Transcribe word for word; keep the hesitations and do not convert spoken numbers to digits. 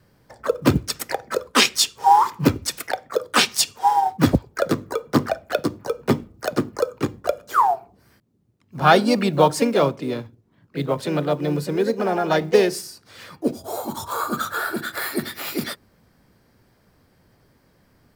भाई ये beat boxing क्या होती है? बीट बॉक्सिंग मतलब अपने मुंह से म्यूजिक बनाना, लाइक दिस।